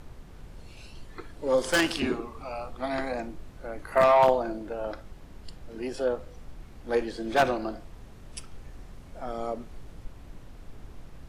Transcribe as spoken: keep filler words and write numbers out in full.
Well, thank you, uh, Gunnar and uh, Carl and uh, Lisa, ladies and gentlemen. Um,